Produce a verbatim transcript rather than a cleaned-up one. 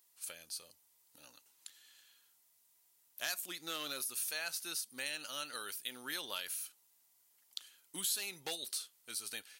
fan, so I don't know. Athlete known as the fastest man on earth in real life, Usain Bolt is his name.